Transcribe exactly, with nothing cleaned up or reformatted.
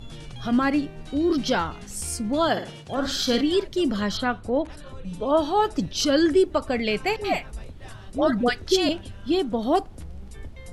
हमारी ऊर्जा, स्वर और शरीर की भाषा को बहुत जल्दी पकड़ लेते हैं और बच्चे ये बहुत